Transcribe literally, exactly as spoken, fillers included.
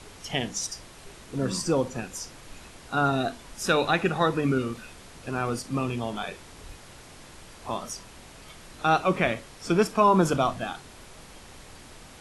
tensed, and they're still tense. Uh, so I could hardly move, and I was moaning all night. Pause. Uh, okay, so this poem is about that.